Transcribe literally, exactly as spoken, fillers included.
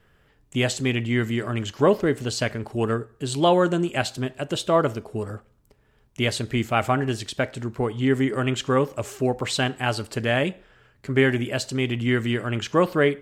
The estimated year-over-year earnings growth rate for the second quarter is lower than the estimate at the start of the quarter. The S and P five hundred is expected to report year-over-year earnings growth of four percent as of today, compared to the estimated year-over-year earnings growth rate